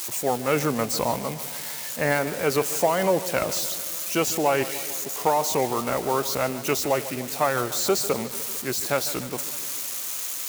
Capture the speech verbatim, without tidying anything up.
perform measurements on them. And as a final test, just like the crossover networks and just like the entire system is tested before